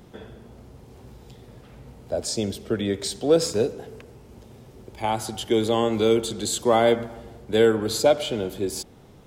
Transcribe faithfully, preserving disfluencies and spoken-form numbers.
That seems pretty explicit. The passage goes on, though, to describe their reception of his